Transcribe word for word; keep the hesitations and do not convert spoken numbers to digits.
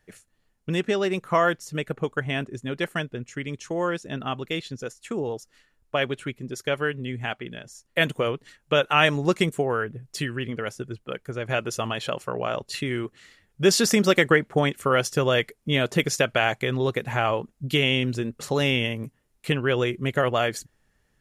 Manipulating cards to make a poker hand is no different than treating chores and obligations as tools by which we can discover new happiness. End quote. But I'm looking forward to reading the rest of this book because I've had this on my shelf for a while too. This just seems like a great point for us to, like, you know, take a step back and look at how games and playing can really make our lives